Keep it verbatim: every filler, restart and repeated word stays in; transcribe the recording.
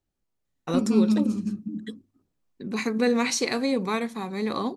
على طول. بحب المحشي قوي وبعرف اعمله اه.